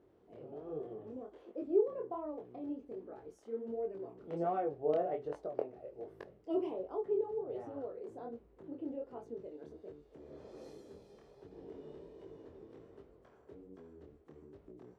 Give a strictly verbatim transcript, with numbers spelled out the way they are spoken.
Mm. I know. If you want to borrow anything, Bryce, you're more than welcome. You know, I would. I just don't think it will fit. Okay. Okay. No worries. Yeah. No worries. Um, we can do a costume fitting or something.